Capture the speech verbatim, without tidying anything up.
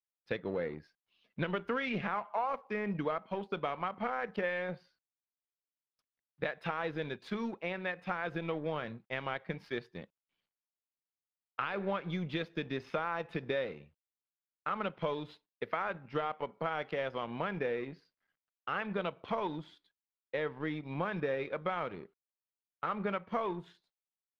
takeaways. Number three, how often do I post about my podcast? That ties into two and that ties into one. Am I consistent? I want you just to decide today. I'm going to post, if I drop a podcast on Mondays, I'm going to post every Monday about it. I'm going to post